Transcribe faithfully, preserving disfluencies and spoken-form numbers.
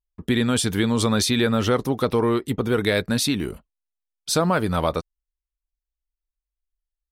переносит вину за насилие на жертву, которую и подвергает насилию. Сама виновата.